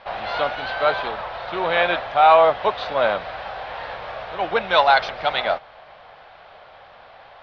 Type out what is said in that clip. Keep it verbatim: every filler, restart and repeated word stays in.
He's something special. Two-handed power hook slam. Little windmill action coming up.